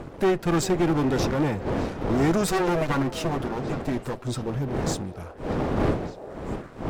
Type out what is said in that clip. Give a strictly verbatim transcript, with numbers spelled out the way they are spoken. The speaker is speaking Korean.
데이터로 세계를 본다 시간에 예루살렘이라는 키워드로 빅데이터 분석을 해보겠습니다.